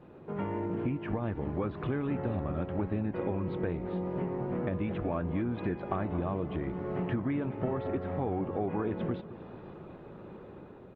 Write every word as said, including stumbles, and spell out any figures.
Each rival was clearly dominant within its own space, and each one used its ideology to reinforce its hold over its